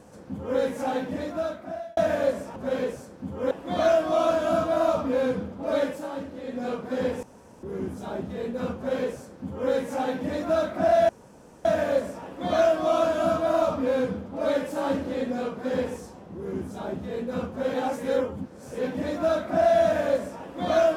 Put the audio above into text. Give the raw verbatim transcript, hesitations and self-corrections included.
We're taking the piss, piss. We're one of them. We're taking the piss. We're taking the piss. We're taking the piss. We're one of them. We're taking the piss. We're taking the piss. Still taking the piss.